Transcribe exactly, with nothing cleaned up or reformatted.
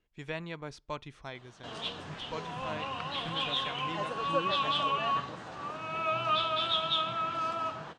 Wir werden ja bei Spotify gesetzt. Und Spotify findet das ja mega cool, wenn Leute